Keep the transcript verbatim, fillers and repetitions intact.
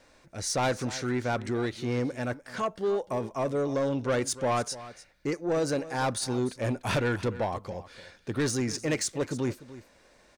Aside from Sharif Abdur-Rahim and a couple of other lone bright spots, it was an absolute and utter debacle. The Grizzlies inexplicably